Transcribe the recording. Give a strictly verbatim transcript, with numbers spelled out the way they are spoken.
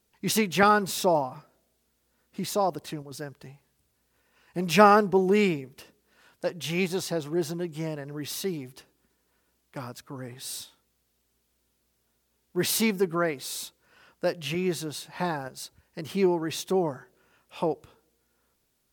You see, John saw. He saw the tomb was empty. And John believed that Jesus has risen again and received God's grace. Receive the grace that Jesus has, and He will restore hope